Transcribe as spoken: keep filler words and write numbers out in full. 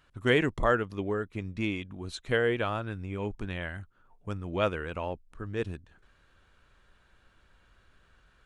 The greater part of the work, indeed, was carried on in the open air, when the weather at all permitted.